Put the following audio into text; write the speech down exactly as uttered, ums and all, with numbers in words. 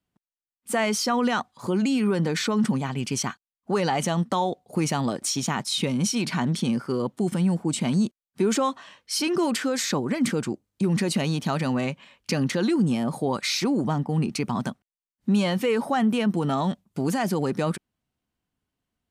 在销量和利润的双重压力之下，蔚来将刀挥向了旗下全系产品和部分用户权益。比如说，新购车首任车主用车权益调整为整车六年或十五万公里质保等，免费换电补能不再作为标准。